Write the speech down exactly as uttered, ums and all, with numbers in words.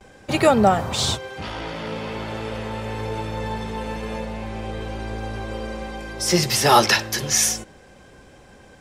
biri göndermiş. Siz bizi aldattınız.